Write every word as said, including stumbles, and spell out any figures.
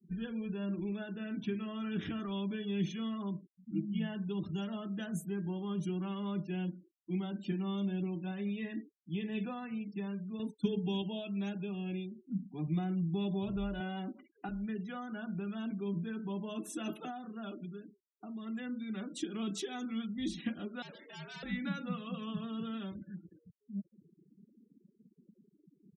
بودن اومدن کنار خرابه شام، یکی از دخترها دست باباش را کرد، اومد کنار رقیه یه نگاهی کرد، گفت تو بابا نداری؟ گفت من بابا دارم. عمه جانم به من گفته بابا سفر رفته، اما نمیدونم چرا چند روز میشه ازش خبری ندارم.